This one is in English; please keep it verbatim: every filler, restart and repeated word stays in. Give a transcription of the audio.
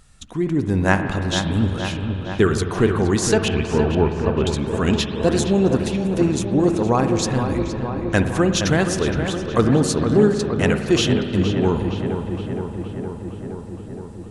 Greater than that published in English. There is a critical reception for a work published in French that is one of the few things worth a writer's having, and French translators are the most alert and efficient in the world.